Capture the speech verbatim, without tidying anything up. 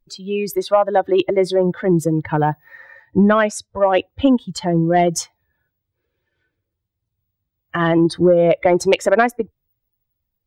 to use this rather lovely alizarin crimson colour. Nice bright pinky tone red. And we're going to mix up a nice big